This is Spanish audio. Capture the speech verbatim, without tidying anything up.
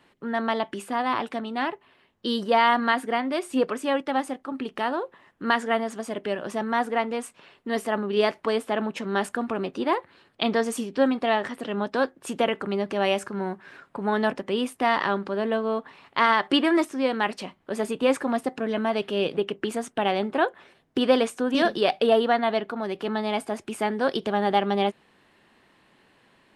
una mala pisada al caminar y ya más grandes, si de por sí ahorita va a ser complicado, más grandes va a ser peor. O sea, más grandes nuestra movilidad puede estar mucho más comprometida. Entonces, si tú también trabajas remoto, sí te recomiendo que vayas como, como a un ortopedista, a un podólogo, a, pide un estudio de marcha. O sea, si tienes como este problema de que, de que pisas para adentro, pide el estudio y, y ahí van a ver como de qué manera estás pisando y te van a dar maneras